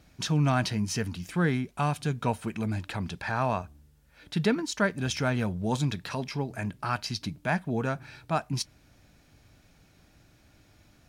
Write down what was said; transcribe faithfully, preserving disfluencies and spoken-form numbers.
until nineteen seventy-three, after Gough Whitlam had come to power. To demonstrate that Australia wasn't a cultural and artistic backwater, but instead